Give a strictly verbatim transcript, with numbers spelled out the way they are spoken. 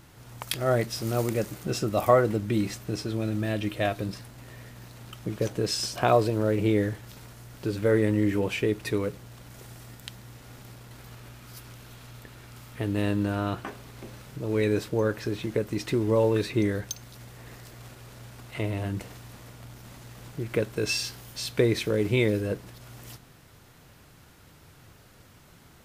Alright, so now we got, this is the heart of the beast. This is when the magic happens. We've got this housing right here. This very unusual shape to it. And then uh, the way this works is you've got these two rollers here. And you've got this space right here that